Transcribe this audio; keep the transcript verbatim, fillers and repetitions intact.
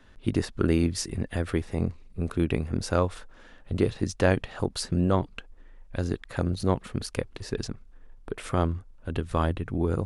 He disbelieves in everything, including himself, and yet his doubt helps him not, as it comes not from skepticism, but from a divided will.